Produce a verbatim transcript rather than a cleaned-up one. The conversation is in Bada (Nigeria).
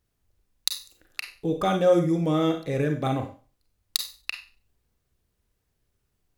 Oka neo yuma erembano.